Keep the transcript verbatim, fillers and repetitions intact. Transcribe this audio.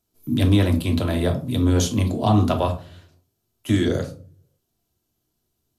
ja mielenkiintoinen ja, ja myös niin kuin antava työ.